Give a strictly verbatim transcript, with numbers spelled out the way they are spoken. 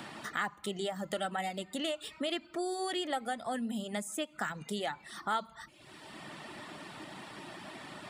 आपके लिए हथौड़ा बनाने के लिए मेरी पूरी लगन और मेहनत से काम किया। अब